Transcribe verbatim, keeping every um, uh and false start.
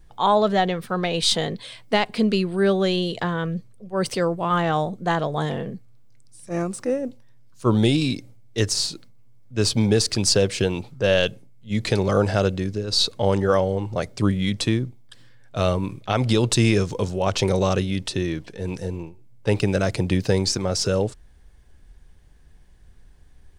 all of that information, that can be really um, worth your while, that alone. Sounds good. For me, it's this misconception that you can learn how to do this on your own, like through YouTube. Um, I'm guilty of, of watching a lot of YouTube and, and thinking that I can do things to myself.